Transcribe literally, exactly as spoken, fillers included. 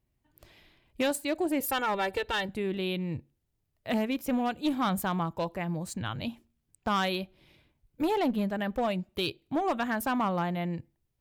Jos joku siis sanoo vaikka jotain tyyliin, vitsi, mulla on ihan sama kokemus, Nani, tai mielenkiintoinen pointti, mulla on vähän samanlainen